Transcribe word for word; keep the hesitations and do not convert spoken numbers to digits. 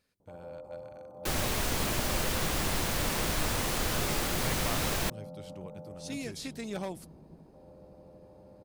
Uh, uh, nog even tussendoor. En toen Zie je, het zit in je hoofd.